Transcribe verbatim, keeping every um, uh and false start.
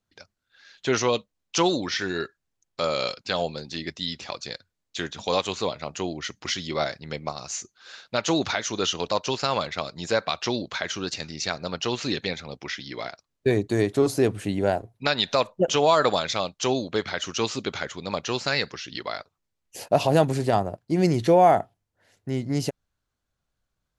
的，就是说周五是呃，讲我们这个第一条件，就是活到周四晚上，周五是不是意外，你没办法死。那周五排除的时候，到周三晚上，你再把周五排除的前提下，那么周四也变成了不是意外了。对对，周四也不是意外了。那你到周二的晚上，周五被排除，周四被排除，那么周三也不是意外了。呃，好像不是这样的，因为你周二，你你想